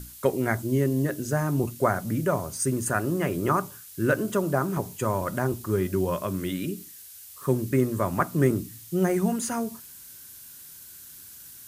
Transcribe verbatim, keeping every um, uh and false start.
cậu ngạc nhiên nhận ra một quả bí đỏ xinh xắn nhảy nhót lẫn trong đám học trò đang cười đùa ầm ĩ. Không tin vào mắt mình, ngày hôm sau,